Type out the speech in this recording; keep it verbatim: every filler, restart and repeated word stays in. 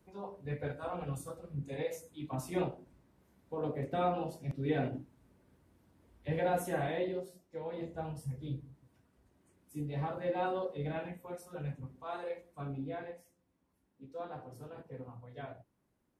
despertaron en nosotros interés y pasión por lo que estábamos estudiando. Es gracias a ellos que hoy estamos aquí, sin dejar de lado el gran esfuerzo de nuestros padres, familiares y todas las personas que nos apoyaron.